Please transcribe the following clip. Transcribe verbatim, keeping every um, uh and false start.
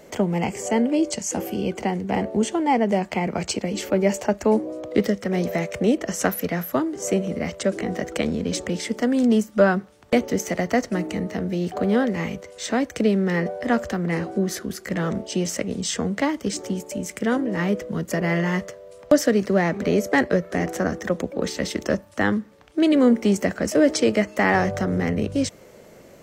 Trómeleg szendvics a Safi étrendben uzsonnára, de akár vacsira is fogyasztható. Ütöttem egy veknit, a Safi Reform szénhidrát csökkentett kenyér és péksüteménylisztből. Kettő szeretet megkentem vékonyan light sajtkrémmel, raktam rá húsz-húsz gramm zsírszegény sonkát és tíz-tíz gramm light mozzarellát. Koszorító részben öt perc alatt ropogósra sütöttem. Minimum tíz deka zöldséget tálaltam mellé, és